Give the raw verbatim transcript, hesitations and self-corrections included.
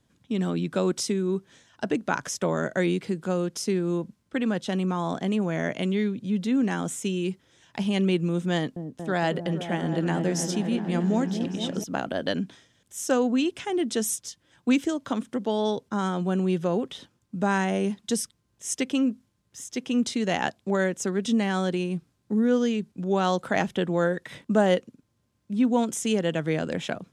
You know, you go to a big box store, or you could go to pretty much any mall anywhere, and you you do now see a handmade movement thread and trend, and now there's T V, you know, more T V shows about it. And so we kind of just, we feel comfortable uh, when we vote by just sticking sticking to that, where it's originality, really well-crafted work, but you won't see it at every other show.